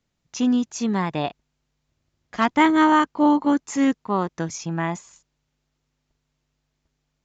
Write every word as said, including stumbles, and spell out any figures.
いちにちまで片側交互通行とします。